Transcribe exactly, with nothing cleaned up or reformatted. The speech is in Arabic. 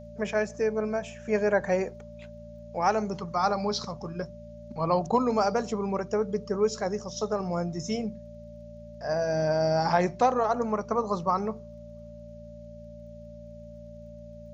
مش عايز تقبل ماشي، في غيرك هيقبل، وعالم بتبقى عالم وسخة كلها. ولو كله ما قبلش بالمرتبات بنت الوسخة دي خاصة المهندسين آه هيضطروا يعلوا المرتبات غصب عنه.